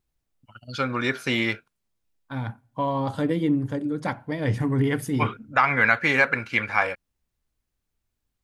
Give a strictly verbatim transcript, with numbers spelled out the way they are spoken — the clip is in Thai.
ชลบุรีเอฟซีอ่าพอเคยได้ยินเคยรู้จักไหมเอ่ยชลบุรีเอฟซีดังอยู่นะพี่ถ้าเป็นทีมไทยอะ